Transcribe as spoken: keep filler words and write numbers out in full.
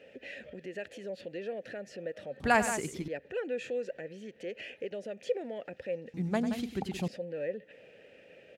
où des artisans sont déjà en train de se mettre en place et qu'il y a plein de choses à visiter. Et dans un petit moment, après une, une magnifique petite chanson de Noël,